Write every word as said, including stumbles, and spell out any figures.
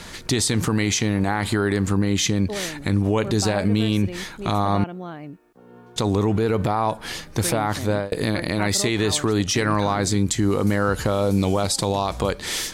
disinformation and accurate information, and what does that mean? Um, a little bit about the fact that, and, and I say this really generalizing to America and the West a lot, but